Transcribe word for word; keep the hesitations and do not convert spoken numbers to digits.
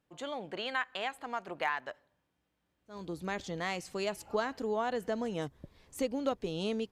de Londrina esta madrugada. A ação dos marginais foi às quatro horas da manhã. Segundo a P M,